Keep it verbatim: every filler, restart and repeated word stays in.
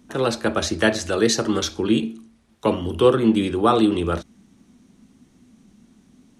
que les capacitats de l'ésser masculí com motor individual i universal.